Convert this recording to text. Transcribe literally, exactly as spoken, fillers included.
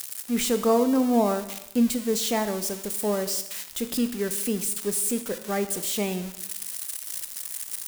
You shall go no more into the shadows of the forest to keep your feast with secret rites of shame.